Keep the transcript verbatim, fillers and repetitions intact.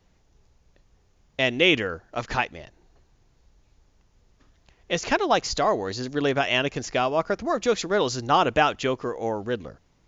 and Nader of Kite Man. It's kind of like Star Wars. Is it really about Anakin Skywalker? The War of Jokes and Riddles is not about Joker or Riddler.